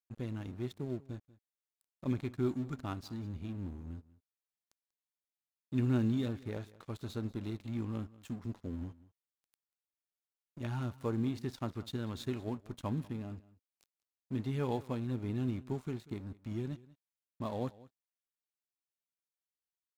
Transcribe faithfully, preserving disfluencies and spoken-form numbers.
jernbaner i Vesteuropa, og man kan køre ubegrænset i en hel måned. I nitten nioghalvfjerds koster sådan en billet lige under tusind kroner. Jeg har for det meste transporteret mig selv rundt på tommelfingeren, men det her år for en af vennerne i bofællesskabet, Birte, mig over